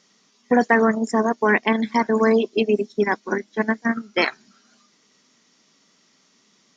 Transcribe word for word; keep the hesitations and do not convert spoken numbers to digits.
Protagonizada por Anne Hathaway y dirigida por Jonathan Demme.